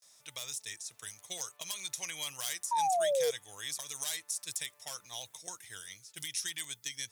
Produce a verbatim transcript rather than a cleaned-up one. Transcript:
by the state Supreme Court. Among the twenty-one rights in three categories are the rights to take part in all court hearings, to be treated with dignity